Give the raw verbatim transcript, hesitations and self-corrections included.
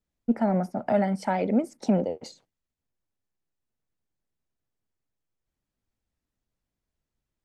kanamasından ölen şairimiz kimdir?